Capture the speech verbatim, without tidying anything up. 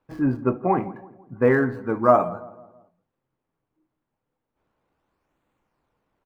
This is the point. There's the rub.